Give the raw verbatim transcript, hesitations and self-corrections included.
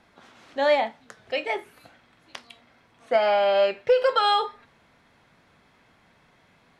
Lilia, go like this. Say peekaboo.